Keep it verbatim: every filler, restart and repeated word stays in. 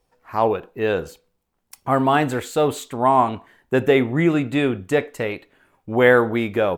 how it is. Our minds are so strong that they really do dictate where we go.